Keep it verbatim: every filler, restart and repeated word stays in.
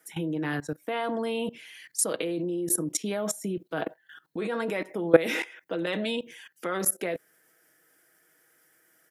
hanging out as a family. So it needs some T L C, but we're going to get through it. But let me first get